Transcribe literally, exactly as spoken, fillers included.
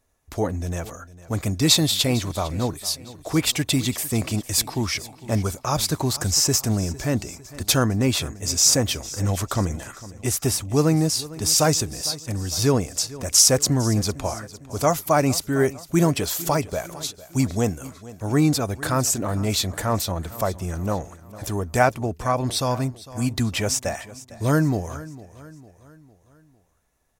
important than ever. When conditions change without notice, quick strategic thinking is crucial. And with obstacles consistently impending, determination is essential in overcoming them. It's this willingness, decisiveness, and resilience that sets Marines apart. With our fighting spirit, we don't just fight battles, we win them. Marines are the constant our nation counts on to fight the unknown. And through adaptable problem solving, we do just that. Learn more